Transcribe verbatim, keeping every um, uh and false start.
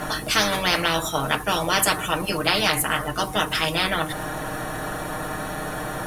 ทางโรงแรมเราขอรับรองว่าจะพร้อมอยู่ได้อย่างสะอาดแล้วก็ปลอดภัยแน่นอน